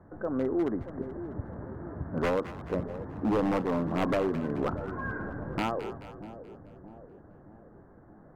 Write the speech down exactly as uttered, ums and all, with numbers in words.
kami uri rote iyo modo ngabai ni wa au